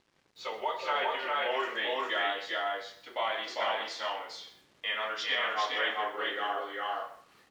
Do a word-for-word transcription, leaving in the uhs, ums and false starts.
So what can so I what do can to I motivate, motivate you guys, guys to buy these, buy these helmets and understand, understand how great they really are?